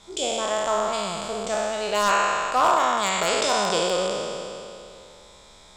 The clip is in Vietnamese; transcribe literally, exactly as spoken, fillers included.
Giải Marathon hai không hai ba có năm nghìn bảy trăm chạy lượng.